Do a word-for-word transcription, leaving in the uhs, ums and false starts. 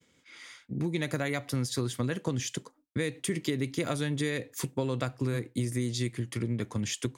Bugüne kadar yaptığınız çalışmaları konuştuk ve Türkiye'deki az önce futbol odaklı izleyici kültürünü de konuştuk.